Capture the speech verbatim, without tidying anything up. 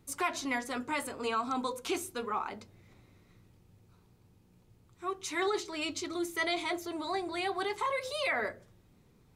Scratch nurse and presently all humbled kiss the rod. How churlishly should Lucetta hence when willingly I would have had her here.